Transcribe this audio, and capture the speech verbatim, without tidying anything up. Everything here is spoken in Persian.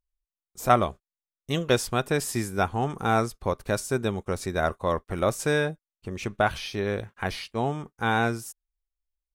سلام. این قسمت سیزدهم از پادکست دموکراسی در کار پلاسه که میشه بخش هشتم از